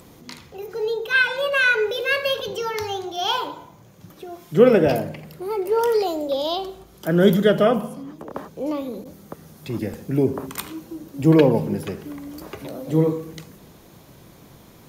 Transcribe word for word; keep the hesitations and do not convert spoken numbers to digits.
इसको निकालिए ना, हम बिना देखे जोड़ लेंगे। जोड़ लगा है? हाँ जोड़ लेंगे। और नहीं जुटा तब? नहीं। ठीक है लो जोड़ो अब अपने से जोड़ो।